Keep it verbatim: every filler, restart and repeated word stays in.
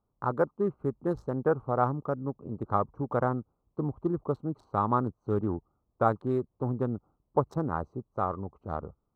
اگر تُہۍ fitness centre فراہم کرنُک انتخاب چھِو کران تہٕ مختلف قٕسمٕک سامان ژٲرِو تاکہ تُہنٛدٮ۪ن پوٚژھٮ۪ن آسہِ ژارنُک چارٕ۔